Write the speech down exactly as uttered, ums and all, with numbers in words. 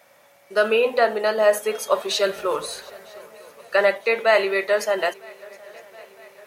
The main terminal has six official floors, connected by elevators and escalators.